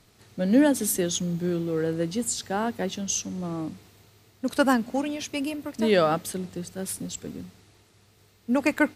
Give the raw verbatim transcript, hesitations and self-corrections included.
Mënyra se si është mbyllur edhe gjithë shka ka qenë shumë... Nuk të dhanë kur një shpjegim për këtë? Jo, absolutisht, asë një shpjegim. Nuk e kërk...